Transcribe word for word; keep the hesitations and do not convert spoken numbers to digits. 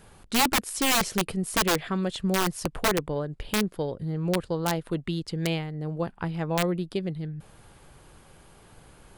Do but seriously consider how much more insupportable and painful an immortal life would be to man than what I have already given him.